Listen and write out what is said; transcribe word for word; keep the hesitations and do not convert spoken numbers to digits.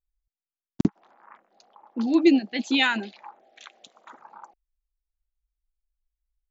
Губина Татьяна.